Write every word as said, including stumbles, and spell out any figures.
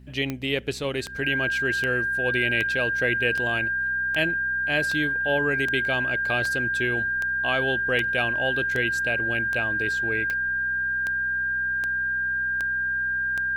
The episode is pretty much reserved for the N H L trade deadline, and as you've already become accustomed to, I will break down all the trades that went down this week.